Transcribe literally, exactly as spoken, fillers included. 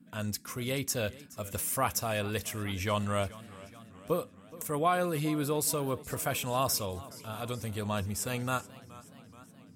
and creator of the fratire literary genre. But for a while he was also a professional arsehole. Uh, I don't think he'll mind me saying that.